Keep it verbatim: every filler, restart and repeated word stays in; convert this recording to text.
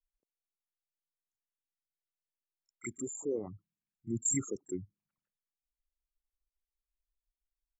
Петуха, ну тихо ты.